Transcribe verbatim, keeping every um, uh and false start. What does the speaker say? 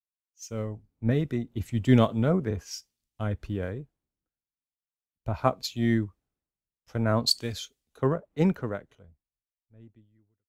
So maybe if you do not know this I P A, perhaps you pronounce this correct incorrectly. Maybe you